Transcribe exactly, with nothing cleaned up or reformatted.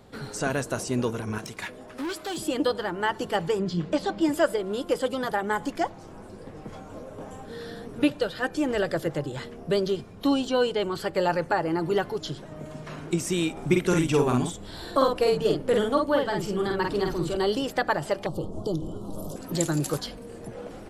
Sara está siendo dramática. No estoy siendo dramática, Benji. ¿Eso piensas de mí, que soy una dramática? Víctor, atiende la cafetería. Benji, tú y yo iremos a que la reparen a Willacoochee. ¿Y si Víctor y yo vamos? Ok, bien, pero no vuelvan sin una máquina funcional lista para hacer café. Ten, lleva mi coche.